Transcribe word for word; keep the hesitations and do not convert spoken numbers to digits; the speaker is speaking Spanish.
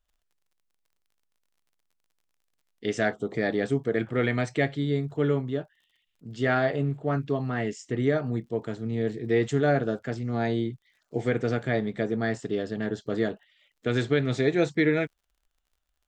Exacto, quedaría súper. El problema es que aquí en Colombia, ya en cuanto a maestría, muy pocas universidades, de hecho, la verdad, casi no hay ofertas académicas de maestrías en aeroespacial. Entonces, pues no sé, yo aspiro en